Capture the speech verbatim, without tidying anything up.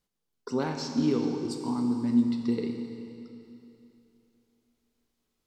Glass eel is on the menu today.